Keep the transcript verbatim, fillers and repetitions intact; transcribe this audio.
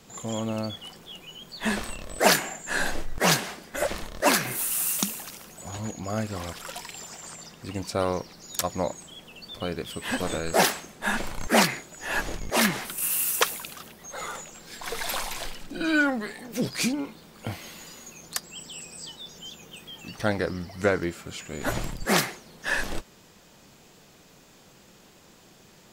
Corner. Oh my god. As you can tell, I've not played it for a couple of days. Fucking. You can get very frustrated.